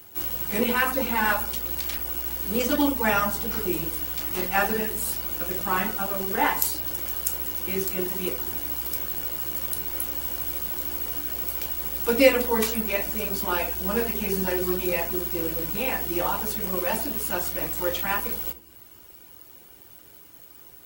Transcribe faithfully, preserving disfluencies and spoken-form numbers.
You're going to have to have reasonable grounds to believe that evidence of the crime of arrest is in the vehicle. But then, of course, you get things like one of the cases I was looking at was dealing with Gantt. The officer who arrested the suspect for a traffic